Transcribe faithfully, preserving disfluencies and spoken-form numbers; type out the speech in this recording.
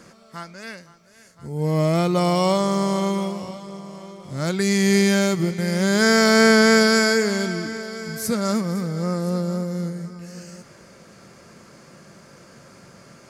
همه ولا علي ابن الحسين